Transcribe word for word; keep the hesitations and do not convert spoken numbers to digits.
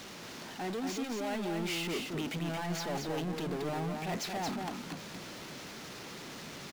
I don't see why you should be penalized for going to the wrong platform.